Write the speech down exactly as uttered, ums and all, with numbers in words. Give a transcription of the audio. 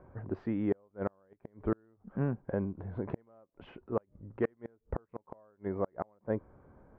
the C E O of N R A came through mm. and came up, like gave me his personal card, and he's like, I want to thank